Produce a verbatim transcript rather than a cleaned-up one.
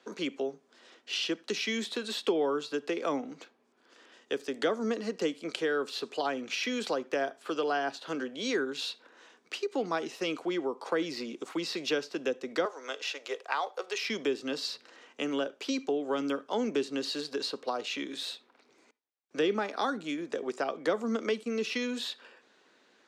people shipped the shoes to the stores that they owned. If the government had taken care of supplying shoes like that for the last hundred years, people might think we were crazy if we suggested that the government should get out of the shoe business and let people run their own businesses that supply shoes. They might argue that without government making the shoes,